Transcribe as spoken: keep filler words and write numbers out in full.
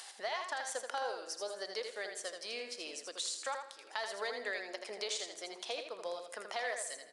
That, I suppose, was the difference of duties which struck you as rendering the conditions incapable of comparison.